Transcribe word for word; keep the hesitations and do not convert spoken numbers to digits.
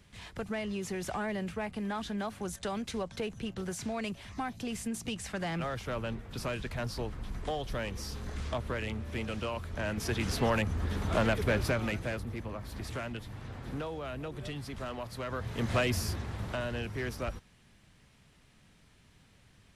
But Rail Users Ireland reckon not enough was done to update people this morning. Mark Gleeson speaks for them. Irish Rail then decided to cancel all trains operating between Dundalk and the city this morning, and left about seven, eight thousand people actually stranded. No, uh, no contingency plan whatsoever in place, and it appears that